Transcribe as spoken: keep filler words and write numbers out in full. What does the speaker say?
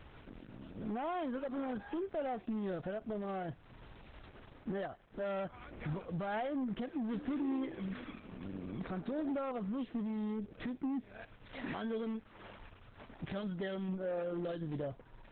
Nein, soll aber nur das Kind verlassen hier, verdammt nochmal. Naja, äh, bei einem kämpfen sie für die Franzosen da, was nicht, für die Typen, am anderen klauen sie deren äh, Leute wieder.